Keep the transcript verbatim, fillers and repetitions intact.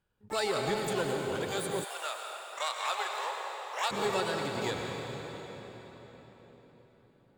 పై అభిరుచులను వెనకేసుకొస్తున్న మా ఆవిడతో వాగ్వివాదానికి దిగారు.